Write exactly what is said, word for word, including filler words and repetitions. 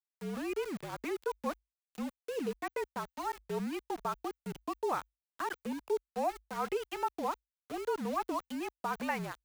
ᱩᱱᱤᱨᱮᱱ ᱜᱟᱫᱮᱞ ᱡᱚᱠᱷᱚᱱ ᱪᱩᱠᱛᱤ ᱞᱮᱠᱟᱛᱮ ᱥᱟᱯᱷᱟᱣᱟᱱ ᱠᱟᱹᱢᱤᱭᱟᱹ ᱠᱚ ᱵᱟᱠᱚ ᱴᱷᱤᱠᱟᱹ ᱠᱚᱣᱟ ᱟᱨ ᱩᱱᱠᱩ ᱠᱚᱢ ᱠᱟᱹᱣᱰᱤᱭ ᱮᱢᱟ ᱠᱚᱣᱟ ᱩᱱᱫᱚ ᱱᱚᱶᱟ ᱫᱚ ᱤᱧᱮ ᱯᱟᱜᱞᱟᱧᱟ ᱾